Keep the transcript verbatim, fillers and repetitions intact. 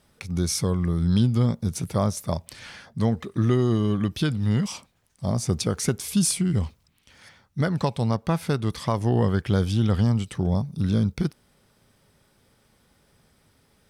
des sols humides, et cetera, et cetera. Donc, le, le pied de mur, hein, c'est-à-dire que cette fissure, même quand on n'a pas fait de travaux avec la ville, rien du tout, hein, il y a une petite